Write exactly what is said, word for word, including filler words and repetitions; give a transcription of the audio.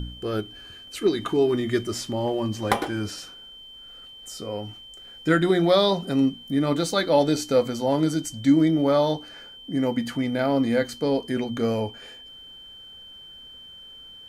but it's really cool when you get the small ones like this. So they're doing well, and you know, just like all this stuff, as long as it's doing well, you know, between now and the expo, it'll go.